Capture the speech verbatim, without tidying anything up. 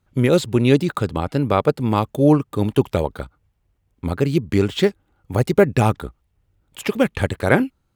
مےٚ ٲس بنیٲدی خدماتن باپت معقول قۭمتُك توقع، مگر یہ بل چھےٚ وتہِ پیٹھ ڈاكہٕ ۔ ژٕ چھُكھہٕ مےٚ ٹھٹھٕہ کران؟